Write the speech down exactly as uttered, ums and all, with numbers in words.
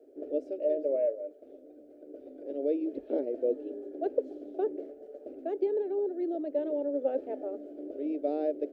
Well, sometimes... And away I run. And away you die, Bogey. What the fuck? God damn it, I don't want to reload my gun. I want to revive Kappa. Revive the